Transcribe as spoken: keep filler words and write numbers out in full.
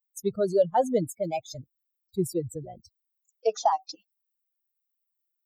It's because your husband's connection to Switzerland. Exactly.